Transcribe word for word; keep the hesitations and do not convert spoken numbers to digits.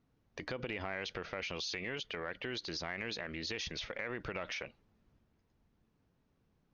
The company hires professional singers, directors, designers, and musicians for every production.